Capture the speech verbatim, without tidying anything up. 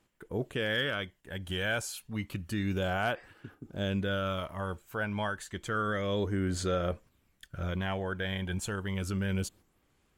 okay, I, I guess we could do that. And uh, our friend Mark Scaturo, who's uh, uh, now ordained and serving as a minister,